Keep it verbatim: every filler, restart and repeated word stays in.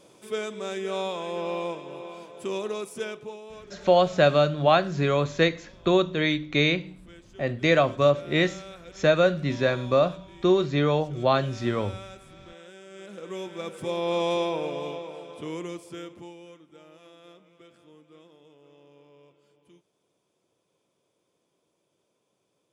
four seven one zero six two three K and date of birth is seventh December two thousand ten.